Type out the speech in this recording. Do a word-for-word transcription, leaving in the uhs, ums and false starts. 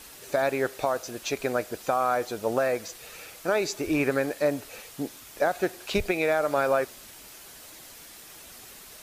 fattier parts of the chicken, like the thighs or the legs, and I used to eat them, and, and after keeping it out of my life